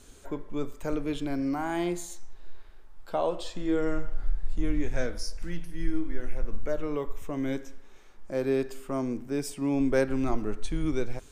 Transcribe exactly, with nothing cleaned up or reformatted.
Equipped with television and nice couch here. Here you have street view. We have a better look from it at it from this room, bedroom number two, that has